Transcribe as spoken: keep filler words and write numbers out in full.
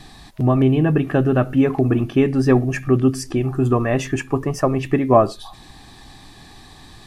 Uma menina brincando na pia com brinquedos e alguns produtos químicos domésticos potencialmente perigosos.